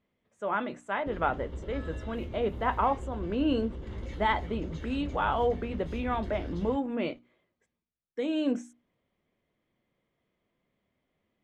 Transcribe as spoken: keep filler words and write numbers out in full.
So I'm excited about that. Today's the twenty-eighth. That also means that the B Y O B, the Be Your Own Bank movement themes